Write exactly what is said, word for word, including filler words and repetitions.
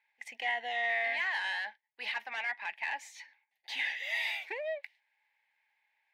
together. Yeah. We have them on our podcast.